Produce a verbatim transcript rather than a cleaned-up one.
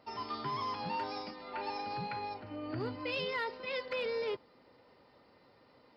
पिया से दिल